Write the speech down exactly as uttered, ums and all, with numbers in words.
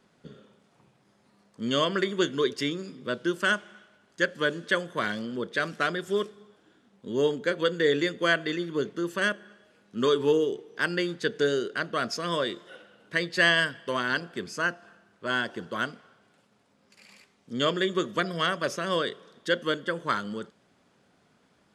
Nhóm lĩnh vực nội chính và tư pháp chất vấn trong khoảng một trăm tám mươi phút, gồm các vấn đề liên quan đến lĩnh vực tư pháp, nội vụ, an ninh trật tự, an toàn xã hội, thanh tra, tòa án, kiểm sát và kiểm toán. Nhóm lĩnh vực văn hóa và xã hội chất vấn trong khoảng một